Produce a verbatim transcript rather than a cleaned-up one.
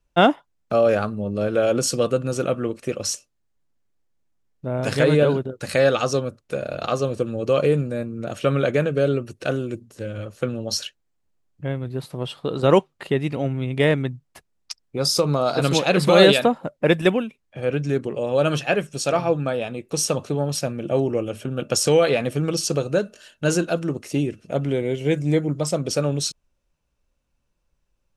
ها. اه يا عم والله، لا لسه بغداد نازل قبله بكتير اصلا. ده جامد قوي تخيل ده. تخيل عظمة عظمة الموضوع ايه، ان إن افلام الاجانب هي اللي بتقلد آه، فيلم مصري. جامد يا اسطى فشخ، ذا روك يا دين امي جامد. يس، ما انا مش اسمه عارف اسمه ايه يا بقى اسطى؟ يعني. ريد ليبل. ريد ليبل، اه وانا مش عارف بصراحة هما يعني القصة مكتوبة مثلا من الاول ولا الفيلم، بس هو يعني فيلم لسه بغداد نازل قبله بكتير، قبل ريد ليبل مثلا بسنة ونص.